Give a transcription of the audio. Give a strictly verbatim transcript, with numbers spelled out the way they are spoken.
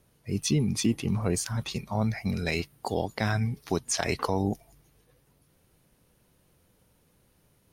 你知唔知點去沙田安興里嗰間缽仔糕